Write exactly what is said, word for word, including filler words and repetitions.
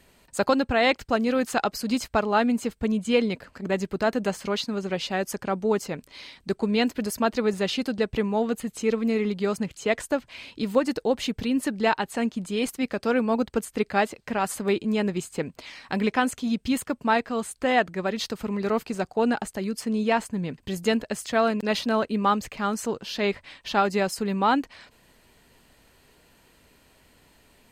Законопроект планируется обсудить в парламенте в понедельник, когда депутаты досрочно возвращаются к работе. Документ предусматривает защиту для прямого цитирования религиозных текстов и вводит общий принцип для оценки действий, которые могут подстрекать к расовой ненависти. Англиканский епископ Майкл Стед говорит, что формулировки закона остаются неясными. Президент Australian National Imams Council шейх Шаудия Сулейман